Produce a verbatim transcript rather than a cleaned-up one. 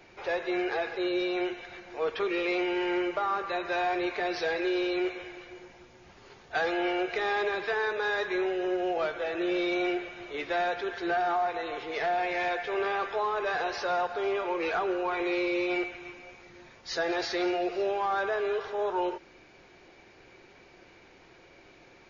أثيم عتل بعد ذلك زنيم أن كان ذا مال وبنين إذا تتلى عليه آياتنا قال أساطير الأولين سنسمه على الخرط